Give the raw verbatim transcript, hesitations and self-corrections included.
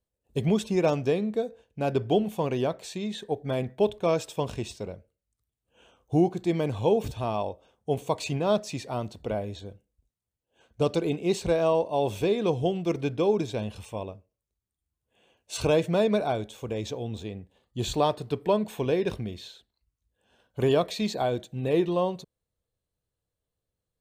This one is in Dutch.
Ik moest hieraan denken na de bom van reacties op mijn podcast van gisteren. Hoe ik het in mijn hoofd haal om vaccinaties aan te prijzen. Dat er in Israël al vele honderden doden zijn gevallen. Schrijf mij maar uit voor deze onzin, je slaat het de plank volledig mis. Reacties uit Nederland,